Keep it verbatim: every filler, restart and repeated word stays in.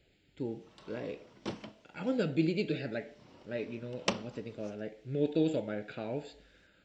to like I want the ability to have like like you know uh what's that thing called like motors on my calves